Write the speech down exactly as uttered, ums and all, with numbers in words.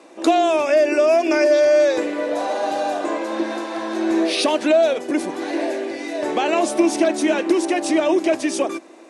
Corps est long. Chante-le plus fort. Balance tout ce que tu as, tout ce que tu as, où que tu sois.